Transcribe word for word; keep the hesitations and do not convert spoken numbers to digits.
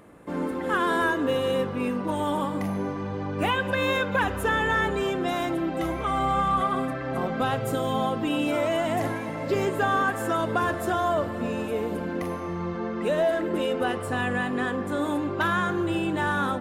Batara nandum